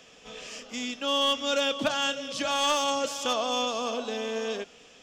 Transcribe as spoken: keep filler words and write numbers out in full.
این عمر پنجاه ساله